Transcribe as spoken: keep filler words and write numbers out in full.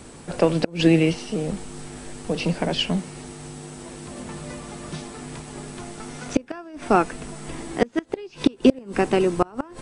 Как-то вот сдружились, и очень хорошо. Цікавий факт. Сестрички Іринка та Любава